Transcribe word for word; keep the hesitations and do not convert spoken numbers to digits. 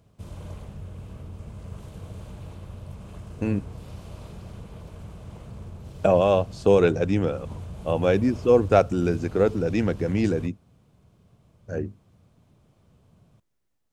امم. اه اه الصور القديمة. اه ما هي دي الصور بتاعت الذكريات القديمة الجميلة دي. ايوه.